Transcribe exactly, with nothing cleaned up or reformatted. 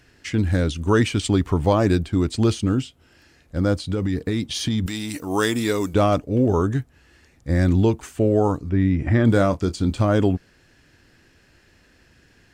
has graciously provided to its listeners, and that's W H C B radio dot org. And look for the handout that's entitled